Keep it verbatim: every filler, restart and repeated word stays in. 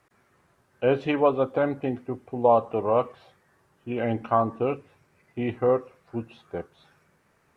As he was attempting to pull out the rocks he encountered, he heard footsteps.